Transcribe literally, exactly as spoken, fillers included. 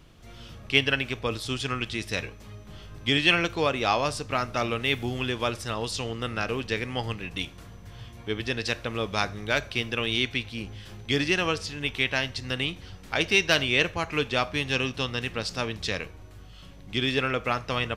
కేంద్రానికి పలు సూచనలు చేశారు. గిరిజనులకు వారి ఆవాస ప్రాంతాల్లోనే భూములు ఇవ్వాల్సిన అవసరం ఉందన్నారు జగన్మోహన్ రెడ్డి. విభజన చట్టంలో భాగంగా కేంద్రం ఏపీకి గిరిజన వర్సిటీని కేటాయించిందని, అయితే దాని ఏర్పాటులో జాప్యం జరుగుతోందని ప్రస్తావించారు. గిరిజనుల ప్రాంతమైన